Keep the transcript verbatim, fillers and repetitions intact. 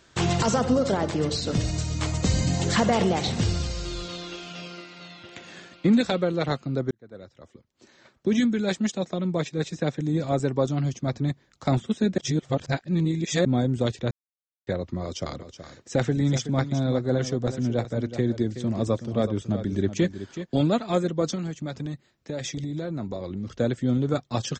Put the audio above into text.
Azadlıq Radiosu. Xəbərlər. İndi xəbərlər haqqında bir qədər ətraflı. Bugün Birləşmiş Ştatların Bakıdakı səfirliyi Azərbaycan hökumətini konstitusiya təyin edilmiş ictimai müzakirə yaratmağa çağırır. Səfirliyin ictimaiyyətlə əlaqələr şöbəsinin rəhbəri Terry Davidson Azadlıq Radiosuna bildirib ki, onlar Azərbaycan hökumətini dəyişikliklərlə bağlı müxtəlif yönlü və açıq